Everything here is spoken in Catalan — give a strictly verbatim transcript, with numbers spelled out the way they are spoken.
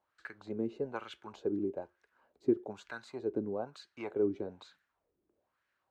Causes que eximeixen de responsabilitat, circumstàncies atenuants i agreujants.